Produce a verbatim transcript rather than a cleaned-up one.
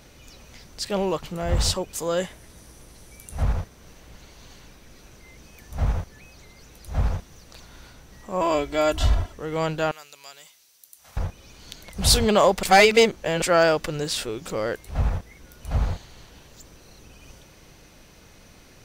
It's gonna look nice, hopefully. Oh god, we're going down on the money. I'm still gonna open it and try open this food court.